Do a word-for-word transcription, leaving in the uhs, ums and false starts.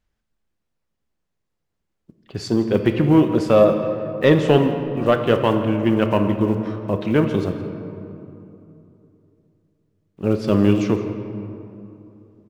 Kesinlikle. Peki bu mesela en son rock yapan, düzgün yapan bir grup hatırlıyor musun sen? Evet, sen Muse'u çok